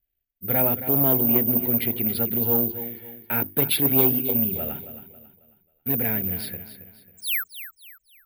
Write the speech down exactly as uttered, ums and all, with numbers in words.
Brala pomalu jednu končetinu za druhou a pečlivě ji omývala. Nebránil se.